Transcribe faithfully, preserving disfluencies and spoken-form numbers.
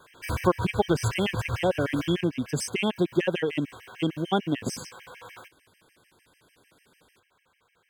for people to stand together in unity, to stand together in, in oneness.